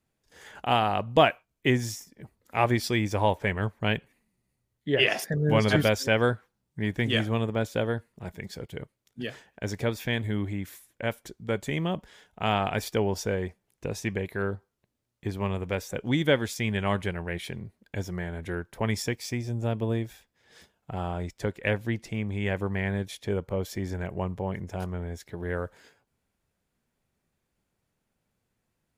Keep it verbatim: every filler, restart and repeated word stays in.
Uh, but is obviously he's a Hall of Famer, right? Yes. Yeah. One of the best ever. Do you think yeah. he's one of the best ever? I think so too. Yeah. As a Cubs fan who he effed the team up, uh, I still will say Dusty Baker is one of the best that we've ever seen in our generation as a manager. twenty-six seasons, I believe. Uh, he took every team he ever managed to the postseason at one point in time in his career.